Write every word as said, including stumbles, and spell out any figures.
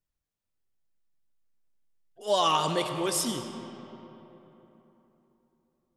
Ouah, mec, moi aussi.